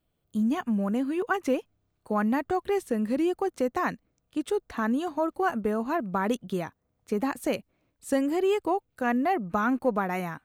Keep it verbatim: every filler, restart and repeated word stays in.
ᱤᱧᱟᱹᱜ ᱢᱚᱱᱮ ᱦᱩᱭᱩᱜᱼᱟ ᱡᱮ ᱠᱚᱨᱱᱟᱴᱚᱠ ᱨᱮ ᱥᱟᱸᱜᱷᱟᱨᱤᱭᱟᱹ ᱠᱚ ᱪᱮᱛᱟᱱ ᱠᱤᱪᱷᱩ ᱛᱷᱟᱹᱱᱤᱭᱚ ᱦᱚᱲ ᱠᱚᱣᱟᱜ ᱵᱮᱣᱦᱟᱨ ᱵᱟᱹᱲᱤᱡ ᱜᱮᱭᱟ ᱪᱮᱫᱟᱜ ᱥᱮ ᱥᱟᱸᱜᱷᱟᱨᱤᱭᱟᱹ ᱠᱚ ᱠᱚᱱᱱᱚᱲ ᱵᱟᱝ ᱠᱚ ᱵᱟᱰᱟᱭᱟ ᱾